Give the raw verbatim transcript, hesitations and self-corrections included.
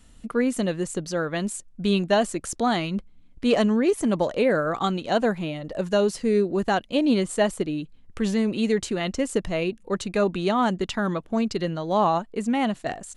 The reason of this observance being thus explained, the unreasonable error, on the other hand, of those who, without any necessity, presume either to anticipate or to go beyond the term appointed in the law is manifest.